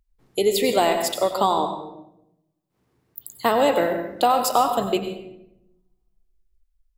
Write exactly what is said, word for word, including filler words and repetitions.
It is relaxed or calm. However, dogs often be